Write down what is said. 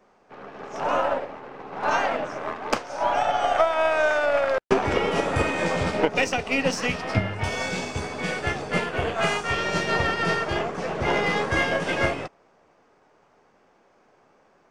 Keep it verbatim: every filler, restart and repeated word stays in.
Besser geht es nicht.